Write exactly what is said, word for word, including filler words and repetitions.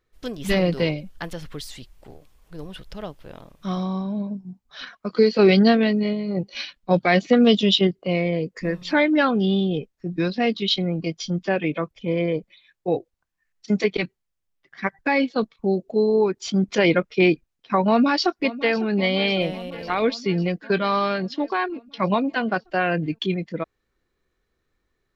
분 이상도 네네. 앉아서 볼 수 있고 그게 너무 좋더라고요. 아. 아 그래서 왜냐면은 어 말씀해 주실 때 그 음. 설명이 그 묘사해 주시는 게 진짜로 이렇게 뭐 진짜 이렇게 가까이서 보고 진짜 이렇게 경험하셨기 때문에 네. 나올 수 있는 그런 소감 경험담 같다는 느낌이 들어